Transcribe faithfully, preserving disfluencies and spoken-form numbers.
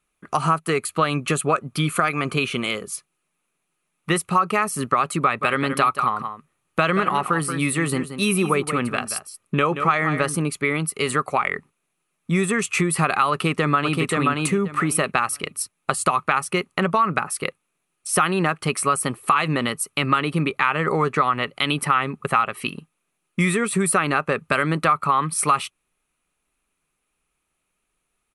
I'll have to explain just what defragmentation is. This podcast is brought to you by Betterment dot com. Betterment offers users an easy way to invest. No prior investing experience is required. Users choose how to allocate their money between two preset baskets, a stock basket and a bond basket. Signing up takes less than five minutes, and money can be added or withdrawn at any time without a fee. Users who sign up at Betterment dot com slash